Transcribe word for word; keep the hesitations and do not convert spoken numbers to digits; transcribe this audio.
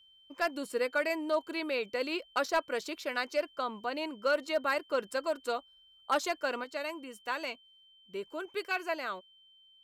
तांकां दुसरेकडेन नोकरी मेळटली अशा प्रशिक्षणाचेर कंपनीन गरजेभायर खर्च करचो अशें कर्मचाऱ्यांक दिसतालें देखून पिकार जालें हांव.